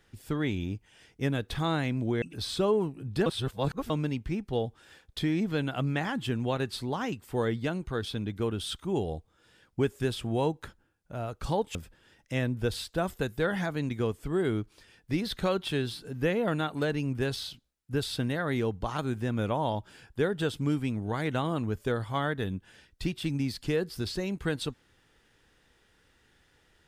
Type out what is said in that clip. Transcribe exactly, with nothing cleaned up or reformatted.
three, in a time where it's so difficult for so many people to even imagine what it's like for a young person to go to school with this woke uh, culture and the stuff that they're having to go through. These coaches, they are not letting this this scenario bother them at all. They're just moving right on with their heart and teaching these kids the same principle